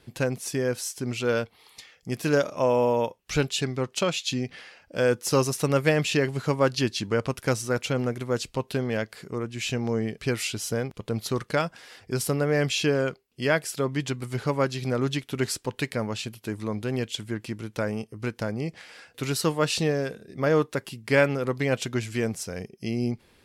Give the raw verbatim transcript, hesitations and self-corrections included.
intencje z tym, że nie tyle o przedsiębiorczości, co zastanawiałem się, jak wychować dzieci, bo ja podcast zacząłem nagrywać po tym, jak urodził się mój pierwszy syn, potem córka i zastanawiałem się, jak zrobić, żeby wychować ich na ludzi, których spotykam właśnie tutaj w Londynie czy w Wielkiej Brytanii, Brytanii, którzy są właśnie, mają taki gen robienia czegoś więcej i